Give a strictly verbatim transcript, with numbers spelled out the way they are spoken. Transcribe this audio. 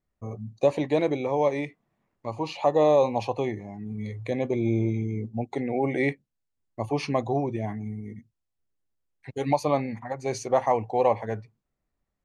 ده في الجانب اللي هو ايه، ما فيهوش حاجة نشاطية، يعني الجانب ال- ممكن نقول ايه، ما فيهوش مجهود يعني، غير مثلا حاجات زي السباحة والكورة والحاجات دي.